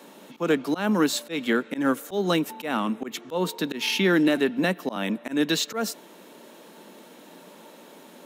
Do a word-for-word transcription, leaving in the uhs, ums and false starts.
put a glamorous figure in her full-length gown which boasted a sheer netted neckline and a distressed